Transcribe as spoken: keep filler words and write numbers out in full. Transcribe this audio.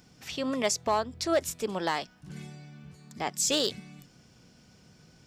human response towards stimuli. Let's see.